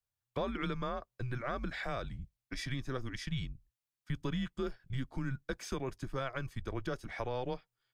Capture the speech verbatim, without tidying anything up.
قال العلماء أن العام الحالي عشرين ثلاثة وعشرين في طريقه ليكون الأكثر ارتفاعا في درجات الحرارة